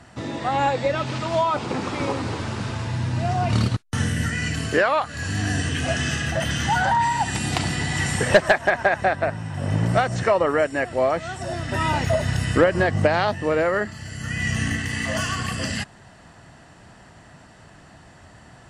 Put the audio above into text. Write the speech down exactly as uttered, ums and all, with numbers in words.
Uh, get up to the wash machine. Yeah. That's called a redneck wash. Redneck bath, whatever.